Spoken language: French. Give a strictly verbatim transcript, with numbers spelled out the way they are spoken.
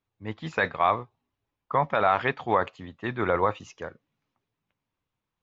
mais qui s'aggrave quant à la rétroactivité de la loi fiscale.